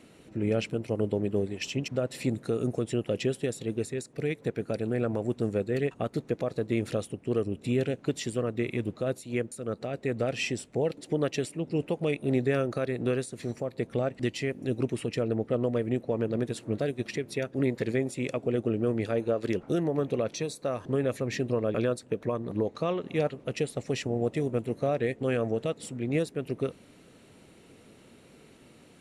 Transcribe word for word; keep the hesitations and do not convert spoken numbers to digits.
Iași pentru anul două mii douăzeci și cinci, dat fiind că în conținutul acestuia se regăsesc proiecte pe care noi le-am avut în vedere, atât pe partea de infrastructură rutieră, cât și zona de educație, sănătate, dar și sport. Spun acest lucru tocmai în ideea în care doresc să fim foarte clari de ce grupul social-democrat nu a mai venit cu amendamente suplimentare, cu excepția unei intervenții a colegului meu, Mihai Gavril. În momentul acesta, noi ne aflăm și într-o alianță pe plan local, iar acesta a fost și motivul pentru care noi am votat, subliniez, pentru că